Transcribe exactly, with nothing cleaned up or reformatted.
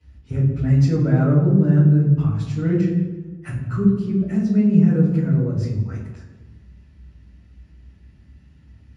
He had plenty of arable land and pasturage, and could keep as many head of cattle as he liked.